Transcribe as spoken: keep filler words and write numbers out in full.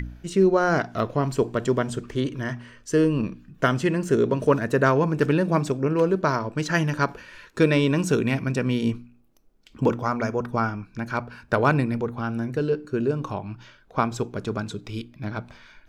ที่ชื่อว่าความสุขปัจจุบันสุทธินะซึ่งตามชื่อหนังสือบางคนอาจจะเดาว่ามันจะเป็นเรื่องความสุขล้วนๆหรือเปล่าไม่ใช่นะครับคือในหนังสือเนี่ยมันจะมีบทความหลายบทความนะครับแต่ว่าหนึ่งในบทความนั้นก็คือเรื่องของความสุขปัจจุบันสุทธินะครับ